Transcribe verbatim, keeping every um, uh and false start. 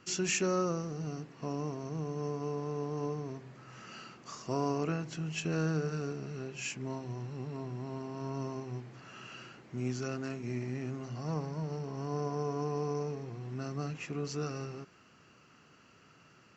شبها خاره تو چشمام میزنه اینها نمک رو زد